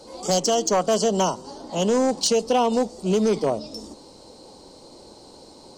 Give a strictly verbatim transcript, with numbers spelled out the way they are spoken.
ખેંચાય ચોંટે છે ના, એનું ક્ષેત્ર અમુક લિમિટ હોય.